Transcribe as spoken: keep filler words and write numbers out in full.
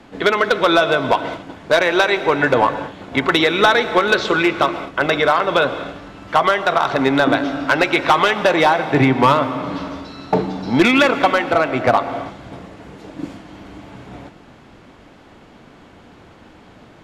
இவனை மட்டும் கொல்லாதம்பா, வேற எல்லாரையும் கொன்னுடுவான். இப்படி எல்லாரையும் கொல்ல சொல்லிட்டான். அன்னைக்கு ராணுவ கமாண்டராக நின்னவன், அன்னைக்கு கமாண்டர் யாரு தெரியுமா? மில்லர் கமாண்டரா நிக்கிறான்.